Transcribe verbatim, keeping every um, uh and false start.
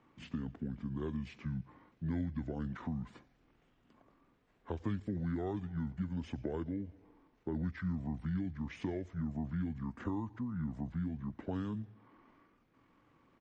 standpoint, and that is to know divine truth. How thankful we are that you have given us a Bible by which you have revealed yourself, you have revealed your character, you have revealed your plan.